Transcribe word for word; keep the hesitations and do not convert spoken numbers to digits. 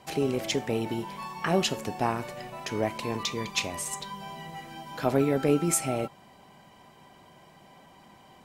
lift your baby out of the bath directly onto your chest. Cover your baby's head